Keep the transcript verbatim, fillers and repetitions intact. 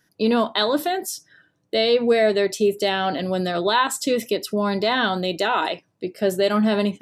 You know, elephants, they wear their teeth down, and when their last tooth gets worn down, they die because they don't have anything